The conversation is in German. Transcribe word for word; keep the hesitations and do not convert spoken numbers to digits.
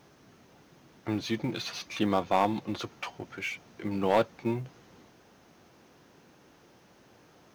Im Süden ist das Klima warm und subtropisch, im Norden